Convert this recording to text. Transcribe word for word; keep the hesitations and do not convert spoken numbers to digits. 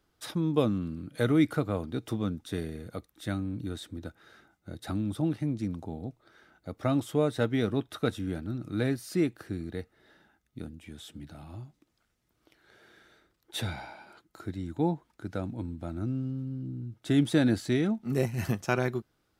삼 번 에로이카 가운데 두 번째 악장이었습니다. 장송 행진곡 프랑스와 자비에 로트가 지휘하는 레시에클의 연주였습니다. 자, 그리고 그 다음 음반은 제임스 에너스예요? 네, 잘 알고